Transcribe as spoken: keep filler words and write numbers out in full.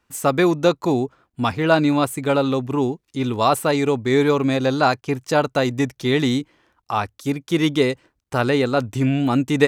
ಸಭೆ ಉದ್ದಕ್ಕೂ ಮಹಿಳಾ ನಿವಾಸಿಗಳಲ್ಲೊಬ್ರು ಇಲ್ಲ್ ವಾಸ ಇರೋ ಬೇರ್ಯೋರ್ ಮೇಲೆಲ್ಲ ಕಿರ್ಚಾಡ್ತಾ ಇದ್ದಿದ್ ಕೇಳಿ ಆ ಕಿರ್ಕಿರಿಗೆ ತಲೆಯೆಲ್ಲ ಧಿಮ್ ಅಂತಿದೆ.